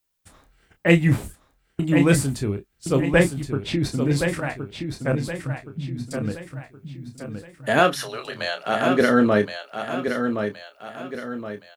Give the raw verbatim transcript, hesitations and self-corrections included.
and you and you and listen you, to it. So thank you for choosing this track. For choosing this track. Absolutely, man. I'm gonna earn my. I'm gonna earn my. I'm gonna earn my.